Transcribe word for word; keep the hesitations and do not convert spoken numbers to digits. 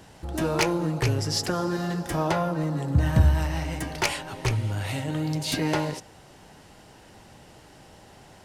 Blowing cause it's storming and pouring tonight. I put my hand on your chest.